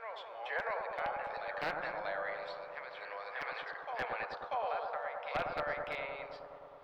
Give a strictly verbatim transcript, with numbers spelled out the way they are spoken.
Generally continental, continental areas, hemisphere, northern hemisphere. And when it's cold, less are gains.